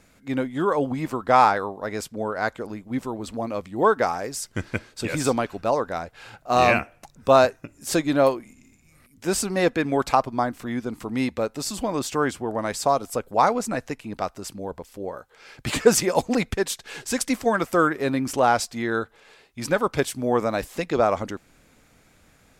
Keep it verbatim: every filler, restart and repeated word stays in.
you know, you're a Weaver guy, or I guess more accurately, Weaver was one of your guys. So yes. He's a Michael Beller guy. Um, yeah. But so, you know, this may have been more top of mind for you than for me, but this is one of those stories where when I saw it, it's like, why wasn't I thinking about this more before? Because he only pitched sixty-four and a third innings last year. He's never pitched more than I think about one hundred.